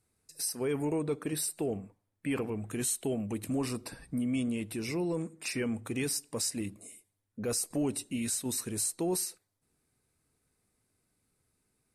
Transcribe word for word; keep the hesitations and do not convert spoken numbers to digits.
своего рода крестом, первым крестом, быть может, не менее тяжелым, чем крест последний. Господь Иисус Христос